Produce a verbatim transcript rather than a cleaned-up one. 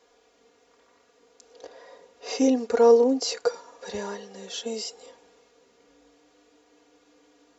фильм про лунтика в реальной жизни